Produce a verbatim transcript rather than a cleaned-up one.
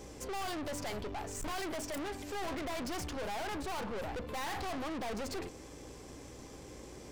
Small intestine के पास। Small intestine में food digest हो रहा है और अब्सॉर्ब हो रहा है, तो पैराथर्मोन डाइजेस्टेड